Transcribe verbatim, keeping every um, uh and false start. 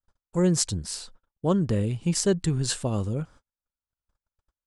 For instance, one day he said to his father,